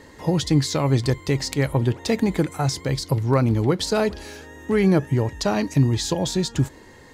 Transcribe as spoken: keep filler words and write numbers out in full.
hosting service that takes care of the technical aspects of running a website, freeing up your time and resources to